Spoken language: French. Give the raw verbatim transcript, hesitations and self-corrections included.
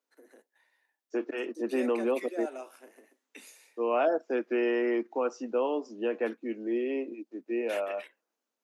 C'était C'était c'était bien une ambiance calculé assez alors. ouais, c'était coïncidence bien calculée et c'était, heu